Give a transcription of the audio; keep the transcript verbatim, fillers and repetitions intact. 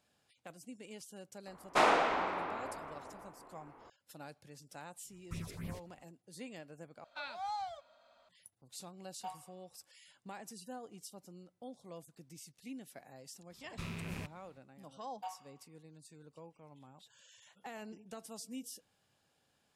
Ja, dat is niet mijn eerste talent wat ik naar buiten gebracht heb. Want het kwam vanuit presentatie is het gekomen. En zingen, dat heb ik al. Heb ik zanglessen gevolgd. Maar het is wel iets wat een ongelooflijke discipline vereist. Dan word je ja. echt niet onderhouden. Nou ja, Nogal. Dat weten jullie natuurlijk ook allemaal. En dat was niet